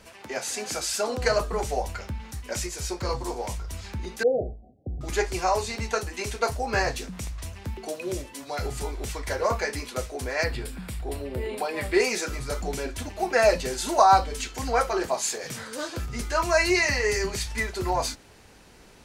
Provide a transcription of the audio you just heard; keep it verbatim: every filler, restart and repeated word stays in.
É a sensação que ela provoca. É a sensação que ela provoca. Então, o Jack House, ele tá dentro da comédia. Como uma, o, o funk carioca é dentro da comédia, como o M Base é dentro da comédia, tudo comédia, é zoado, é tipo, não é pra levar a sério. Então aí o espírito nosso